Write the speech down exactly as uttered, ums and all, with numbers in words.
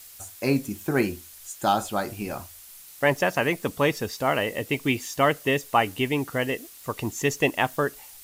eighty-three starts right here. Francesc, I think the place to start, I, I think we start this by giving credit for consistent effort